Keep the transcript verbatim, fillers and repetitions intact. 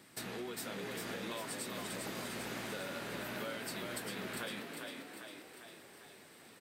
to always have a gift that lasts, the variety between K and K.